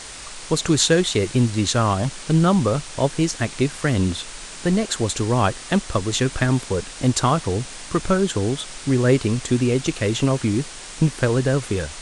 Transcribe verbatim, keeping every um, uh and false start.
was to associate in the design a number of his active friends. The next was to write and publish a pamphlet entitled Proposals Relating to the Education of Youth in Philadelphia.